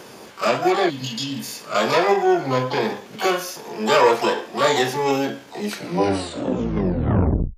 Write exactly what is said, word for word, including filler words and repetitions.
I go there with kids. I never go with my parents because that was like nine years old. It's